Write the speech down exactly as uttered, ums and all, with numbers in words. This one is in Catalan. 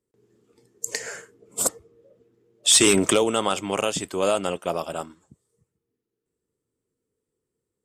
S'hi inclou una masmorra situada en el clavegueram.